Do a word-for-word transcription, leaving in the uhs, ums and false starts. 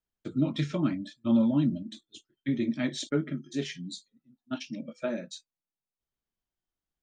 have not defined non-alignment as precluding outspoken positions in international affairs.